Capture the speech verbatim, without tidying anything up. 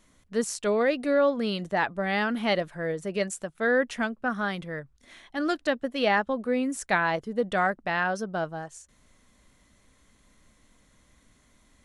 The Story Girl leaned that brown head of hers against the fir trunk behind her and looked up at the apple-green sky through the dark boughs above us.